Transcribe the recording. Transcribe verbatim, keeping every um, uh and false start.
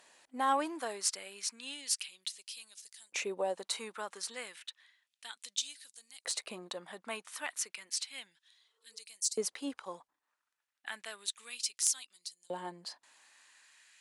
Now in those days news came to the king of the country where the two brothers lived, that the duke of the next kingdom had made threats against him and against his people, and there was great excitement in the land.